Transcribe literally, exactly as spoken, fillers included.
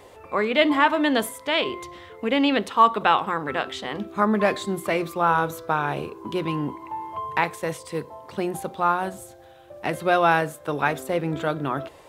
Or you didn't have them in the state. We didn't even talk about harm reduction. Harm reduction saves lives by giving access to clean supplies, as well as the life-saving drug Narcan.